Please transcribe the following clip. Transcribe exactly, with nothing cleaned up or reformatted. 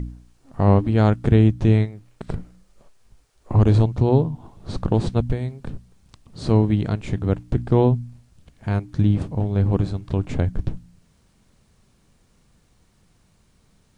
Uh, we are creating horizontal scroll snapping, so we uncheck vertical and leave only horizontal checked.